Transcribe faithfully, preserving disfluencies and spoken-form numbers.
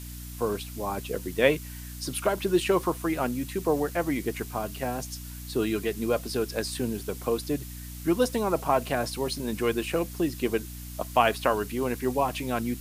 first watch every day. Subscribe to the show for free on YouTube or wherever you get your podcasts, so you'll get new episodes as soon as they're posted. If you're listening on the podcast source and enjoy the show, please give it a five-star review. And if you're watching on YouTube,